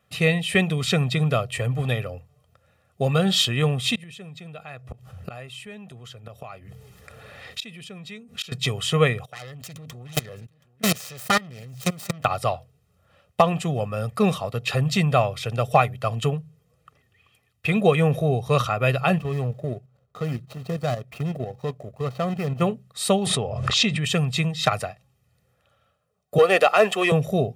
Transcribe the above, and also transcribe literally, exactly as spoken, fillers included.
天宣读圣经的全部内容。我们使用戏剧圣经的 app 来宣读神的话语。戏剧圣经是九十位华人基督徒艺人历时三年精心打造，帮助我们更好地沉浸到神的话语当中。苹果用户和海外的安卓用户可以直接在苹果和谷歌商店中搜索戏剧圣经下载。国内的安卓用户